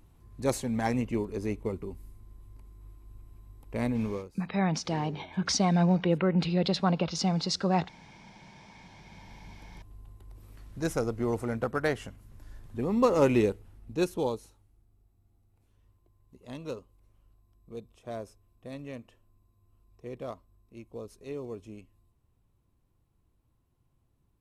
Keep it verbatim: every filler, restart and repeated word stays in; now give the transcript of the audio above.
just in magnitude is equal to tan inverse. My parents died. Look, Sam, I won't be a burden to you. I just want to get to San Francisco after. This has a beautiful interpretation. Remember earlier, this was the angle which has tangent theta equals a over g